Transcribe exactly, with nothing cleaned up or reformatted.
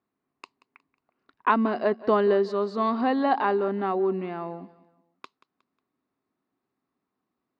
Ame etɔ̃ le zɔzɔm helé alɔ na wo nɔewo.